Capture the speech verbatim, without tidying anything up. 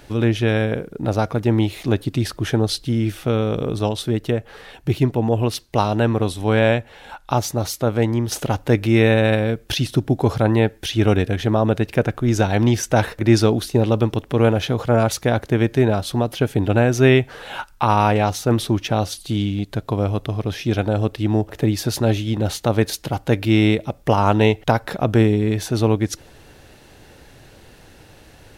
že na základě mých letitých zkušeností v zoosvětě bych jim pomohl s plánem rozvoje a s nastavením strategie přístupu k ochraně přírody. Takže máme teďka takový vzájemný vztah, kdy Zoo Ústí nad Labem podporuje naše ochranářské aktivity na Sumatře v Indonésii a já jsem součástí takového toho rozšířeného týmu, který se snaží nastavit strategii a plány tak, aby se zoologické